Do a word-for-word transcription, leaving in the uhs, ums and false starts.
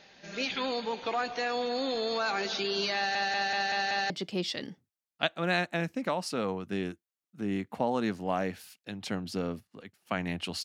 Education. I, and I, and I think also the the quality of life in terms of like financial